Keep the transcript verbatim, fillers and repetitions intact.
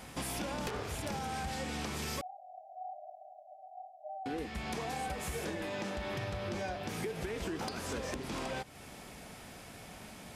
Good base reflexes.